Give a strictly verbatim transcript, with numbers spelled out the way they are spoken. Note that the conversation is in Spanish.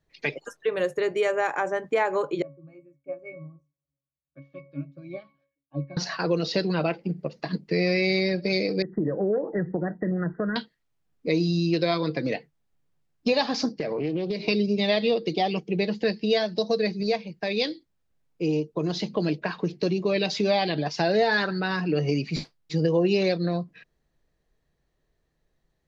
Perfecto. Los primeros tres días a, a Santiago y ya tú me dices qué hacemos. Perfecto, en otro día alcanzas a conocer una parte importante de, de, de Chile o enfocarte en una zona y ahí yo te voy a contar, mira, llegas a Santiago, yo creo que es el itinerario, te quedan los primeros tres días, dos o tres días, está bien, eh, conoces como el casco histórico de la ciudad, la plaza de armas, los edificios de gobierno,